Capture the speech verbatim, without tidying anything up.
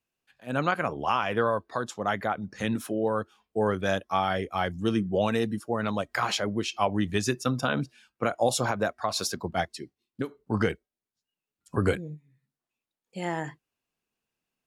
And I'm not going to lie, there are parts what I gotten pinned for or that I, I really wanted before. And I'm like, gosh, I wish I'll revisit sometimes. But I also have that process to go back to. Nope, we're good. We're good. Yeah.